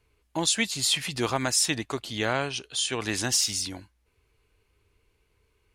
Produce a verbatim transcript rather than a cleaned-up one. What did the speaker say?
Ensuite il suffit de ramasser les coquillages sur les incisions.